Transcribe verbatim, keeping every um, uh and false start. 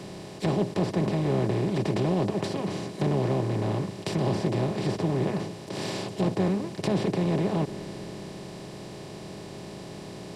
Jag hoppas den kan göra dig lite glad också med några av mina knasiga historier. Och att den kanske kan ge dig